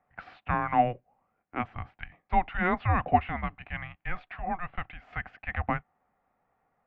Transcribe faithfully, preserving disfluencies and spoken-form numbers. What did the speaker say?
external S S D. So to answer a question in the beginning, is two hundred fifty-six gigabytes